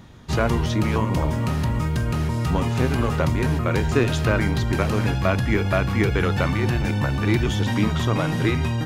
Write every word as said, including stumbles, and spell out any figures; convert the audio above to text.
Saru Simeon. Monferno también parece estar inspirado en el patio patio pero también en el Mandrilus Sphinx o Mandrill.